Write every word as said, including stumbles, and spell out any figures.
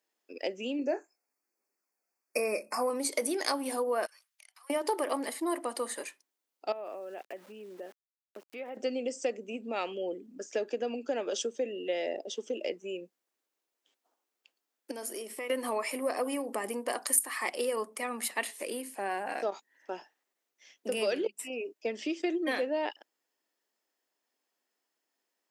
قديم ده؟ آه هو مش قديم قوي، هو هو يعتبر اه من ألفين وأربعتاشر. اه اه لا قديم ده، بس في واحد تاني لسه جديد معمول، بس لو كده ممكن ابقى اشوف اشوف القديم. نص... فعلا هو حلو قوي، وبعدين بقى قصة حقيقية وبتاع ومش عارفة ايه ف تحفة. طب بقول لك ايه، كان في فيلم آه. كده